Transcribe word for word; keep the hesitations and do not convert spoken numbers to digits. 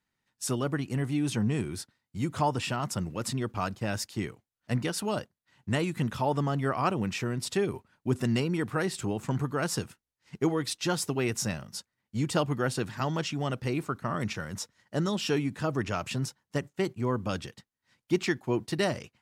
Celebrity interviews or news, you call the shots on what's in your podcast queue. And guess what? Now you can call them on your auto insurance too with the Name Your Price tool from Progressive. It works just the way it sounds. You tell Progressive how much you want to pay for car insurance, and they'll show you coverage options that fit your budget. Get your quote today